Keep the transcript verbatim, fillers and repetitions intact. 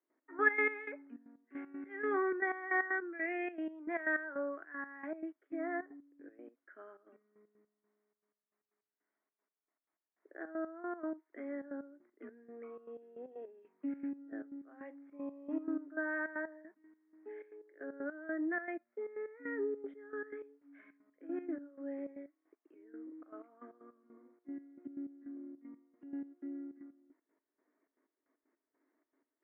Went to memory, now I can't recall. So filled to me, the parting glass. Good night and joy be with you all.